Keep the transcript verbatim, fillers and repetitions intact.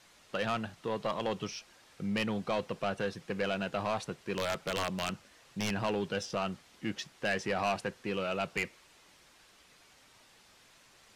tai ihan tuolta aloitusmenun kautta pääsee sitten vielä näitä haastetiloja pelaamaan niin halutessaan yksittäisiä haastetiloja läpi.